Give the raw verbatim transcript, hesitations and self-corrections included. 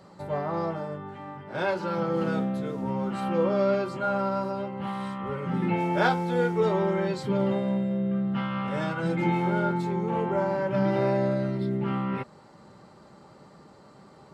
falling as I look towards Floyd's knobs, where the afterglow is low and a dream of two bright eyes.